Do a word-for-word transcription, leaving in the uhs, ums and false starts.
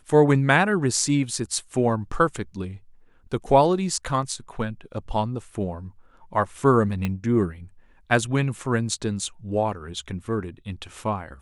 For when matter receives its form perfectly, the qualities consequent upon the form are firm and enduring, as when, for instance, water is converted into fire.